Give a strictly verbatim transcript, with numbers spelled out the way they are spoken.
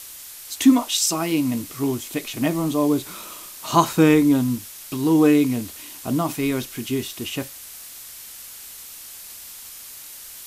It's too much sighing in prose fiction. Everyone's always huffing and blowing, and enough air is produced to shift